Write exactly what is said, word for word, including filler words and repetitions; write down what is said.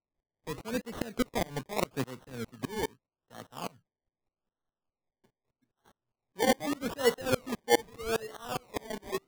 For twenty percent coupon on the product they send to brewers dot com. Welcome to the South African Sports Today. I'm almost